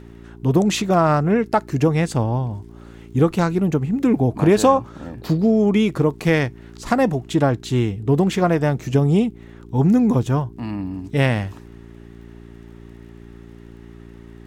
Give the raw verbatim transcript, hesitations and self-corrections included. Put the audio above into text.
노동시간을 딱 규정해서 이렇게 하기는 좀 힘들고 그래서 네. 구글이 그렇게 사내 복지랄지 노동시간에 대한 규정이 없는 거죠. 음. 예.